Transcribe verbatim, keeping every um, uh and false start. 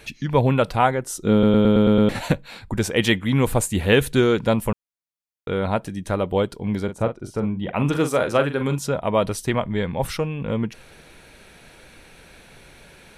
über hundert Targets. Äh, gut, dass A J Green nur fast die Hälfte dann von äh, hatte, die Tyler Boyd umgesetzt hat, ist dann die andere Seite der Münze. Aber das Thema hatten wir im Off schon äh, mit